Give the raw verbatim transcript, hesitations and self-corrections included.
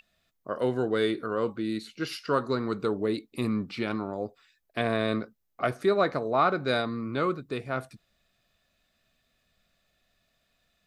are overweight or obese, just struggling with their weight in general. And I feel like a lot of them know that they have to